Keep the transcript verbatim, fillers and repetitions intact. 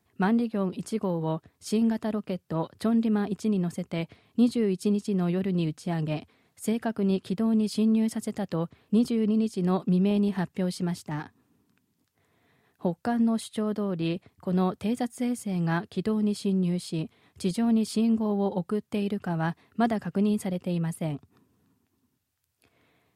万里鏡いち号を新型ロケットチョンリマいちに乗せてにじゅういちにちの夜に打ち上げ、正確に軌道に進入させたとにじゅうににちの未明に発表しました。北韓の主張通り、この偵察衛星が軌道に進入し、地上に信号を送っているかはまだ確認されていません。